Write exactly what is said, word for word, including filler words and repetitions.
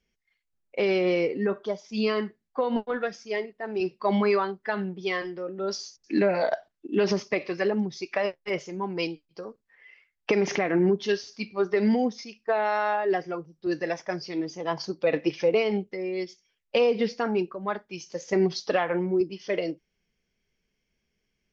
eh, lo que hacían, cómo lo hacían y también cómo iban cambiando los, la- los aspectos de la música de ese momento, que mezclaron muchos tipos de música, las longitudes de las canciones eran súper diferentes, ellos también como artistas se mostraron muy diferentes